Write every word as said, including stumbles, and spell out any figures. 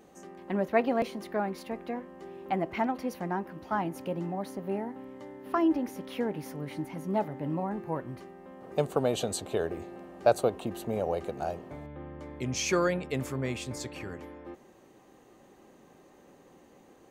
And with regulations growing stricter and the penalties for noncompliance getting more severe, finding security solutions has never been more important. Information security. That's what keeps me awake at night. Ensuring information security.